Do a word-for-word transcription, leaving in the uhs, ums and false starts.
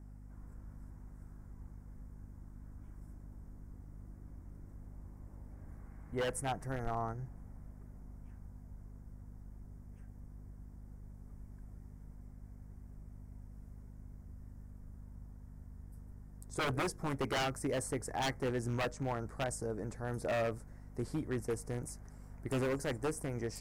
Yeah, it's not turning on. So at this point, the Galaxy S six Active is much more impressive in terms of the heat resistance, because it looks like this thing just